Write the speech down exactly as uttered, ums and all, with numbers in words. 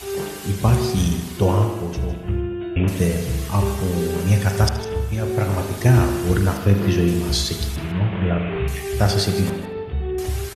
υπάρχει το άγχος, είτε από μια κατάσταση η οποία πραγματικά μπορεί να φέρει τη ζωή μας σε κίνδυνο, δηλαδή μια κατάσταση